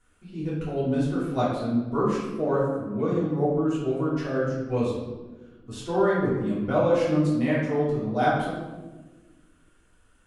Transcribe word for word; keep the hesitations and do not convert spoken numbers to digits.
he had told Mister Flexen, burst forth from William Roper's overcharged bosom, the story with the embellishments natural to the lapse of